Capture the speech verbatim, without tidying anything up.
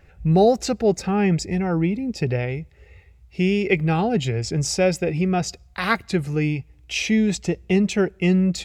Multiple times in our reading today, he acknowledges and says that he must actively choose to enter into